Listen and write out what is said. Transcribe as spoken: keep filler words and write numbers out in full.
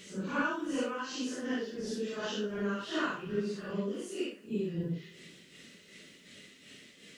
The problem is that Rashi sometimes brings a discussion that are not shot. He brings a holistic even